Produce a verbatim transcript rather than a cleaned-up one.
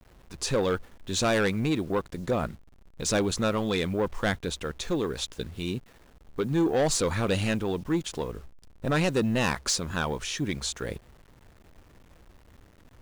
the tiller desiring me to work the gun, as I was not only a more practiced artillerist than he, but knew also how to handle a breech loader, and I had the knack somehow of shooting straight.